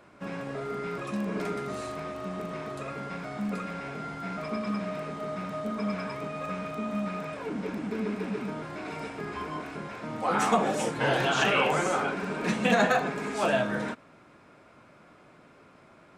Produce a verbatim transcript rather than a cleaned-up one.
Wow. Okay. Nice. Sure, why not? Whatever.